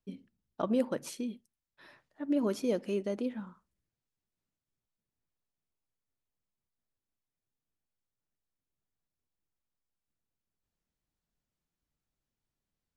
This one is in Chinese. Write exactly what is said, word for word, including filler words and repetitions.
哦，灭火器，但灭火器也可以在地上。